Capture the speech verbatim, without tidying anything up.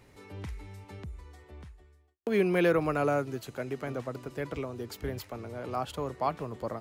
Movie உண்மையிலே ரொம்ப நல்லா இருந்துச்சு. கண்டிப்பாக இந்த படத்தை தேட்டரில் வந்து எக்ஸ்பீரியன்ஸ் பண்ணுங்கள். லாஸ்ட்டாக ஒரு பாட்டு ஒன்று போடுறாங்க.